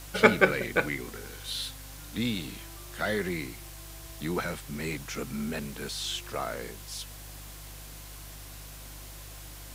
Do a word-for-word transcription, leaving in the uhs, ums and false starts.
Keyblade wielders, Lee, Kairi, you have made tremendous strides.